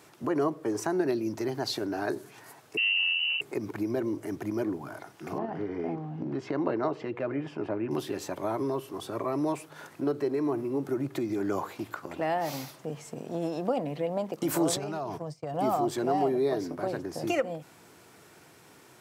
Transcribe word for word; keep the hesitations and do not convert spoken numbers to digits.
Bueno, pensando en el interés nacional, en primer, en primer lugar, ¿no? Claro. Eh, decían, bueno, si hay que abrirse, nos abrimos, si hay que cerrarnos, nos cerramos, no tenemos ningún prurito ideológico. Claro, sí, sí. Y, y bueno, y realmente... Y funcionó, y funcionó, y funcionó claro, muy bien. Pasa que sí. Quiero...